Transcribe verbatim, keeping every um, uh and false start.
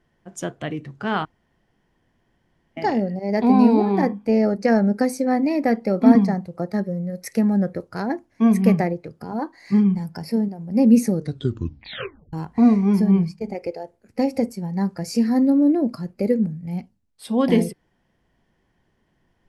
なっちゃったりとか、ね。だよね。だっうて日本だっん、てお茶は昔はね、だっておばあちゃうん、んとか多分の漬物とかうん、うん、つけたりとか、うん、なんかそういうのもね、味噌とか、うん、うん、そういうのしうん。てたけど、私たちはなんか市販のものを買ってるもんね。だい、そうです。